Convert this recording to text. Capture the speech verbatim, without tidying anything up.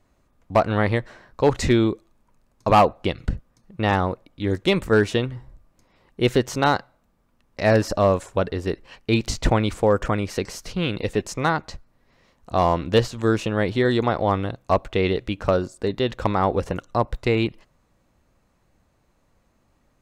button right here, go to About GIMP. Now your GIMP version, if it's not as of, what is it, eight twenty-four twenty sixteen, if it's not um, this version right here, you might want to update it, because they did come out with an update